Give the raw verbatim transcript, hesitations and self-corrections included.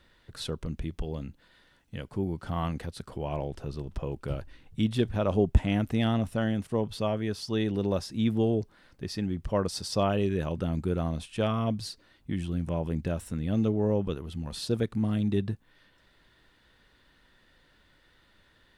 Serpent people, and you know, Kukulkan, Quetzalcoatl, Tezcatlipoca. Egypt had a whole pantheon of Therianthropes, obviously, a little less evil. They seemed to be part of society. They held down good, honest jobs, usually involving death in the underworld, but it was more civic-minded.